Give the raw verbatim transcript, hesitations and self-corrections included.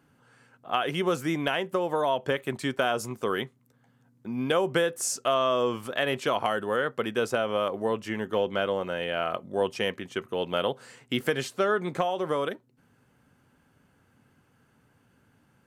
Uh, he was the ninth overall pick in two thousand three. No bits of N H L hardware, but he does have a World Junior gold medal and a uh, World Championship gold medal. He finished third in Calder voting.